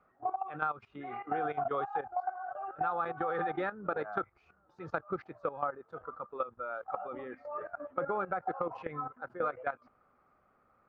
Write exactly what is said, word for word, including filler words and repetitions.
and now she really enjoys it. And now I enjoy it again, but yeah. it took, since I pushed it so hard, it took a couple of uh, couple of years. Yeah. But going back to coaching, I feel like that